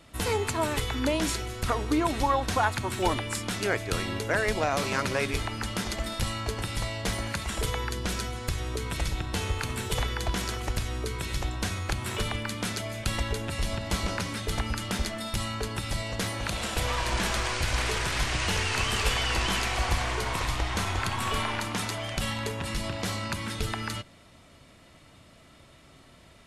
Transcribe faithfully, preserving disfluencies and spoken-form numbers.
Centaur. Amazing. A real world-class performance. You're doing very well, young lady.